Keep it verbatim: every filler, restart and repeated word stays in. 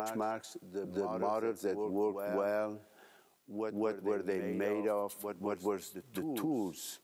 marks, the, the models that worked well, what, what were they made of, what, what were the, the tools